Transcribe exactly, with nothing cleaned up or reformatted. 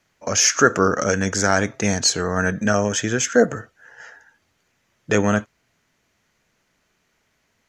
a stripper, an exotic dancer, or an, no, she's a stripper. They want to